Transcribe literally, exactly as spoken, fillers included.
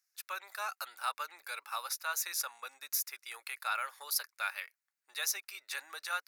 बचपन का अंधापन गर्भावस्था से संबंधित स्थितियों के कारण हो सकता है, जैसे कि जन्मजात